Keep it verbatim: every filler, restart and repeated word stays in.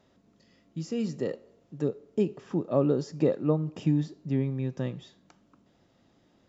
he says that the eight food outlets get long queues during mealtimes